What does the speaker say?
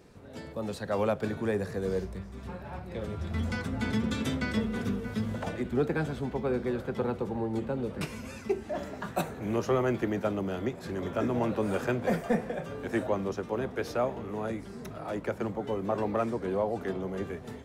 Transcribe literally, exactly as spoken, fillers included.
Cuando se acabó la película y dejé de verte. Qué bonito. ¿Y tú no te cansas un poco de que yo esté todo el rato como imitándote? No solamente imitándome a mí, sino imitando a un montón de gente. Es decir, cuando se pone pesado, no hay, hay que hacer un poco el Marlon Brando que yo hago, que él no me dice